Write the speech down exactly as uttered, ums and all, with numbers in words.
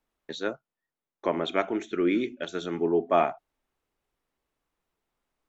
Com es va construir, es desenvolupà